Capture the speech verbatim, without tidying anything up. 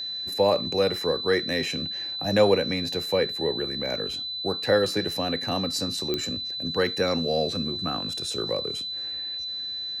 Fought and bled for our great nation, I know what it means to fight for what really matters. Work tirelessly to find a common-sense solution and break down walls and move mountains to serve others.